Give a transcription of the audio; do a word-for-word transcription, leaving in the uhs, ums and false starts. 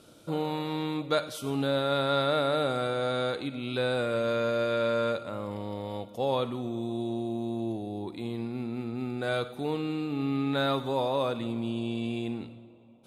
بأسنا إلا أن قالوا إنا كنا ظالمين